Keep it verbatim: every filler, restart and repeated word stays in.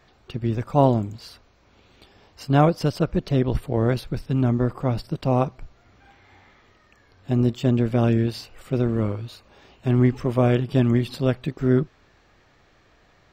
to be the columns. So now it sets up a table for us with the number across the top and the gender values for the rows. And we provide, again, we select a group